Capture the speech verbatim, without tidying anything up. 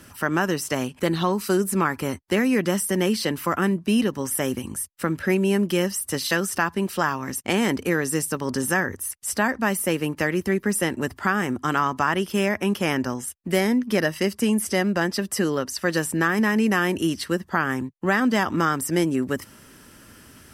For Mother's Day, then Whole Foods Market. They're your destination for unbeatable savings. From premium gifts to show-stopping flowers and irresistible desserts. Start by saving thirty-three percent with Prime on all body care and candles. Then get a fifteen-stem bunch of tulips for just nine ninety-nine each with Prime. Round out Mom's menu with